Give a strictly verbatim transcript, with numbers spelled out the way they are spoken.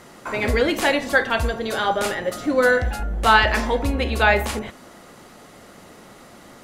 I'm really excited to start talking about the new album and the tour, but I'm hoping that you guys can